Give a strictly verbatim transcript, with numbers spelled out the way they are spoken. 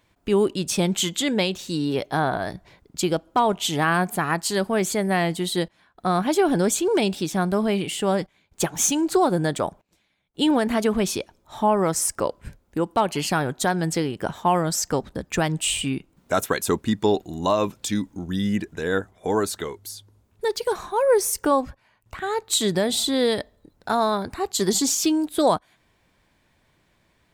比如以前纸质媒体呃，这个报纸啊杂志，或者现在就是呃，还是有很多新媒体上都会说讲星座的那种，英文它就会写 horoscope， 比如报纸上有专门这个一个 horoscope 的专区。 That's right, so people love to read their horoscopes. 那这个 horoscope 它指的是呃，它指的是星座。